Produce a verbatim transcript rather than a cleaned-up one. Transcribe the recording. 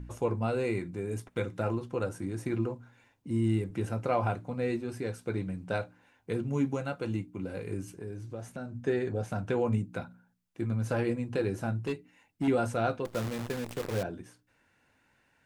forma de, de despertarlos, por así decirlo, y empieza a trabajar con ellos y a experimentar. Es muy buena película, es, es bastante, bastante bonita, tiene un mensaje bien interesante y basada totalmente en hechos reales.